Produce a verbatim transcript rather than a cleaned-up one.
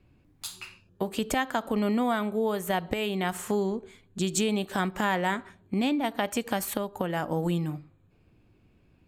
Ukitaka kununua nguo za bei nafuu jijini Kampala, nenda katika soko la Owino.